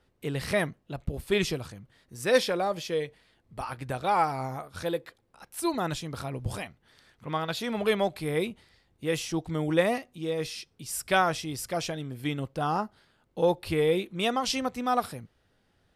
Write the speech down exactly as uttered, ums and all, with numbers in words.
אליכם, לפרופיל שלכם. זה שלב שבהגדרה חלק עצום מהאנשים בכלל לא בוחן. כלומר, אנשים אומרים, אוקיי, יש שוק מעולה, יש עסקה שהיא עסקה שאני מבין אותה, אוקיי, מי אמר שהיא מתאימה לכם?